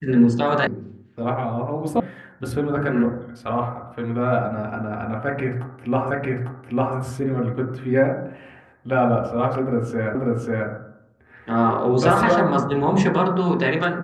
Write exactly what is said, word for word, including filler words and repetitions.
ان المستوى ده. صراحة هو بصراحة، بس الفيلم ده كان له- صراحة الفيلم ده أنا أنا أنا فاكر كنت لحظة فاكر كنت لحظة السينما اللي كنت فيها. لا لا صراحة مش قادر أنساها، مش قادر أنساها. اه بس وبصراحه عشان ما يعني. اظلمهمش برضو تقريبا